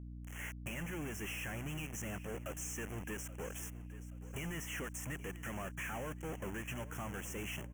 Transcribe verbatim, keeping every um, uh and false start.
Andrew is a shining example of civil discourse. In this short snippet from our powerful original conversation,